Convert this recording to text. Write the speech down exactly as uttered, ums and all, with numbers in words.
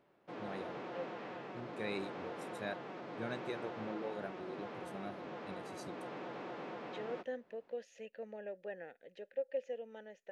No hay agua. Increíble. O sea, yo no entiendo cómo logran vivir las personas en ese sitio. Yo tampoco sé cómo lo, bueno, yo creo que el ser humano está